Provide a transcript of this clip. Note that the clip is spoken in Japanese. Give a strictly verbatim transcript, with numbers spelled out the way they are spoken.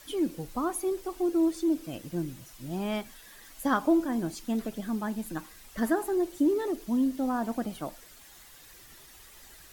じゅうごパーセント ほどを占めているんですね。さあ、今回の試験的販売ですが、田沢さんが気になるポイントはどこでしょう？